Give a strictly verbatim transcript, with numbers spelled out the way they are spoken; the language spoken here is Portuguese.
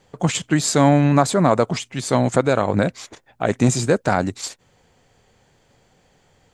da Constituição Nacional, da Constituição Federal, né? Aí tem esses detalhes.